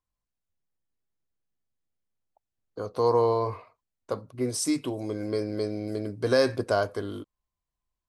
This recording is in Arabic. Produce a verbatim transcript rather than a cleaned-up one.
يا ترى. طب جنسيته من من من من البلاد بتاعت